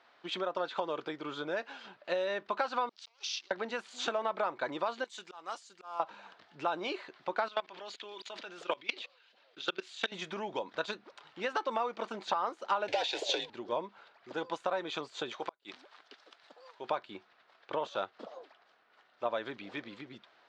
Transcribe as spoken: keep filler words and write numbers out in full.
Musimy ratować honor tej drużyny. E, pokażę wam coś, jak będzie strzelona bramka. Nieważne czy dla nas, czy dla, dla nich. Pokażę wam po prostu, co wtedy zrobić, żeby strzelić drugą. Znaczy, jest na to mały procent szans, ale da się strzelić drugą. Dlatego postarajmy się strzelić. Chłopaki. Chłopaki. Proszę. Dawaj, wybij, wybij, wybij.